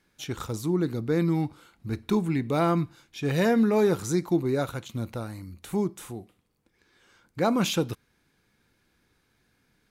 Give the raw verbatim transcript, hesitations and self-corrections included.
שחזו לגבינו בטוב ליבם שהם לא יחזיקו ביחד שנתיים. טפו טפו. גם השדרן